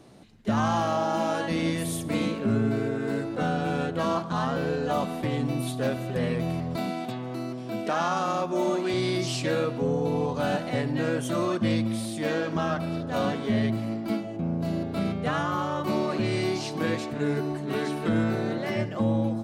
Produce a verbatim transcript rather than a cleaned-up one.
Da ist wie über der allerfinster Fleck, da wo ich geboren, enne so dick's gemacht der Jeck. Da wo ich mich glücklich fühlen, auch